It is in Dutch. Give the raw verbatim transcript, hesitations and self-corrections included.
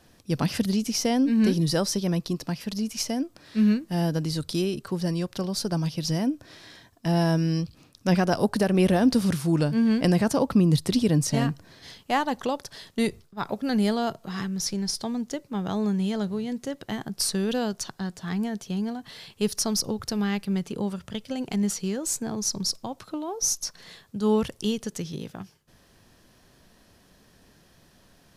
Je mag verdrietig zijn. Mm-hmm. Tegen jezelf zeggen, mijn kind mag verdrietig zijn. Mm-hmm. Uh, dat is oké, okay. Ik hoef dat niet op te lossen, dat mag er zijn. Um, dan gaat dat ook daar meer ruimte voor voelen. Mm-hmm. En dan gaat dat ook minder triggerend zijn. Ja, ja dat klopt. Nu, wat ook een hele, ah, misschien een stomme tip, maar wel een hele goede tip. Hè. Het zeuren, het, het hangen, het jengelen, heeft soms ook te maken met die overprikkeling en is heel snel soms opgelost door eten te geven.